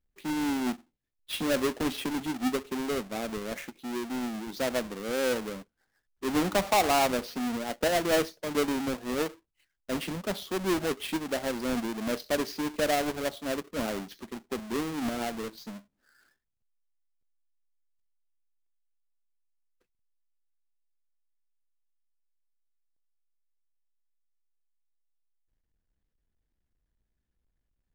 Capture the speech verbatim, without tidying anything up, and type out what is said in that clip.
que tinha a ver com o estilo de vida que ele levava. Eu acho que ele usava droga. Ele nunca falava, assim, até, aliás, quando ele morreu, a gente nunca soube o motivo da razão dele, mas parecia que era algo relacionado com AIDS, porque ele ficou bem magro, assim.